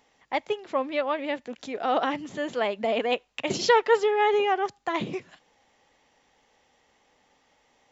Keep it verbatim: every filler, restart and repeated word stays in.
I think from here on we have to keep our answers like direct and short cause we're running out of time